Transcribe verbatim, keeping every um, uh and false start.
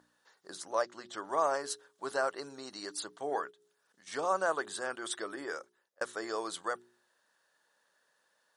is likely to rise without immediate support. Jean-Alexandre Scalia, F A O's rep